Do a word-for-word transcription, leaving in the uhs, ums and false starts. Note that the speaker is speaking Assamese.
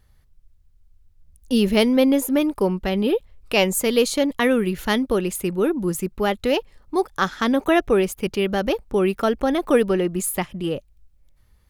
ইভেণ্ট মেনেজমেণ্ট কোম্পানীৰ কেঞ্চেলেশ্যন আৰু ৰিফাণ্ড পলিচিবোৰ বুজি পোৱাটোৱে মোক আশা নকৰা পৰিস্থিতিৰ বাবে পৰিকল্পনা কৰিবলৈ বিশ্বাস দিয়ে।